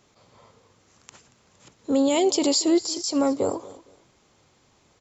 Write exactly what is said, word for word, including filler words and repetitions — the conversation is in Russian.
меня интересует ситимобил